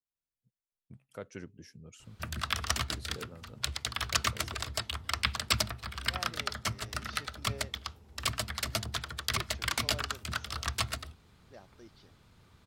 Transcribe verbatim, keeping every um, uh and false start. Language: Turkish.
Kaç çocuk düşünürsün? Yani e, şekilde bir çocuk olabilir mesela. Bir hatta iki.